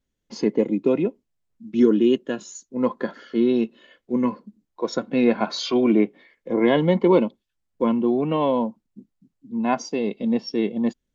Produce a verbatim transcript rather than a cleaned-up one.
ese territorio, violetas, unos cafés, unas cosas medias azules. Realmente, bueno, cuando uno nace en ese, en ese